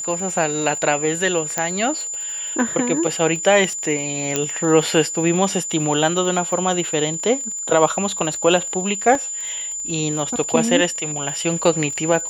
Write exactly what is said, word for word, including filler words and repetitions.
cosas a, a través de los años, Ajá. porque pues ahorita este los estuvimos estimulando de una forma diferente. Trabajamos con escuelas públicas y nos tocó okay. hacer estimulación cognitiva